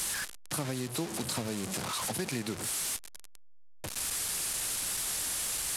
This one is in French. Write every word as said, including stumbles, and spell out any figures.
Travailler tôt ou travailler tard? En fait, les deux.